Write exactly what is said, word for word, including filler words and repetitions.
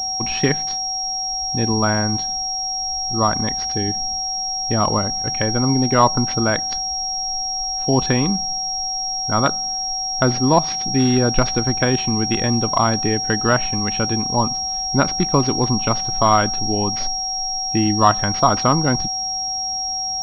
hold shift and it'll land right next to the artwork. Okay, then I'm going to go up and select fourteen. Now that has lost the uh, justification with the end of idea progression, which I didn't want, and that's because it wasn't justified towards the right hand side. So I'm going to